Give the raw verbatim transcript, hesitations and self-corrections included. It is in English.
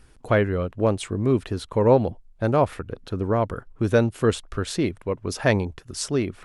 Kwairyō at once removed his koromo and offered it to the robber, who then first perceived what was hanging to the sleeve.